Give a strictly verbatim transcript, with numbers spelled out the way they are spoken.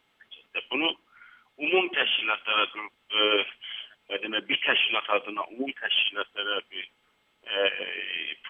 Buni umum tashkilotlar demak bir tashkilot adına umum tashkilotlar